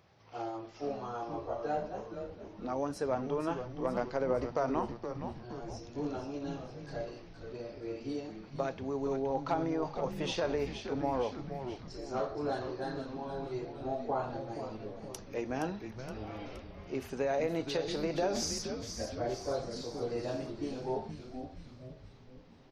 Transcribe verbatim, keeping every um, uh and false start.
mfuma mapatata na wonse banduna bangakhale bali pano. But we will welcome you officially tomorrow. Amen. If there are any church leaders